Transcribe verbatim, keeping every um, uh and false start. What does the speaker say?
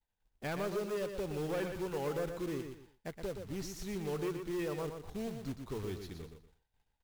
অ্যামাজনে একটা mobile phone order করে একটা বিশ্রী মডেল পেয়ে আমার খুব দুঃখ হয়েছিল।